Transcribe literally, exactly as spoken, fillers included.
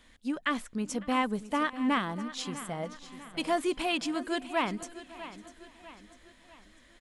You ask me to bear with that man, she said, because he paid you a good rent.